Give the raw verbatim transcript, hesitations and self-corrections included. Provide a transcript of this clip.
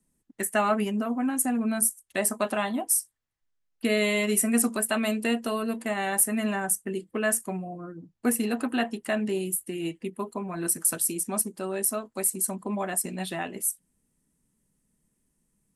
Estaba viendo, bueno, hace algunos tres o cuatro años, que dicen que supuestamente todo lo que hacen en las películas, como, pues sí, lo que platican de este tipo, como los exorcismos y todo eso, pues sí son como oraciones reales.